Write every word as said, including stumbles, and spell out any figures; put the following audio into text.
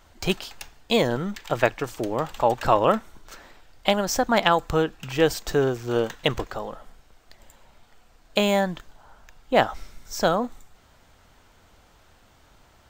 take in a vector four called color, and I'm going to set my output just to the input color. And yeah, so